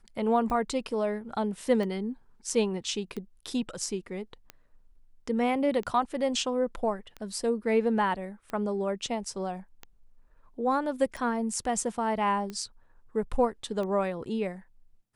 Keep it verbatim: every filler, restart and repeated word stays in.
and one particular, unfeminine, seeing that she could keep a secret, demanded a confidential report of so grave a matter from the Lord Chancellor, one of the kind specified as report to the royal ear.